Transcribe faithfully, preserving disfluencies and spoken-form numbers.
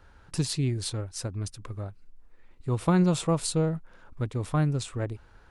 "To see you, sir," said Mister Bogart. "You'll find us rough, sir, but you'll find us ready."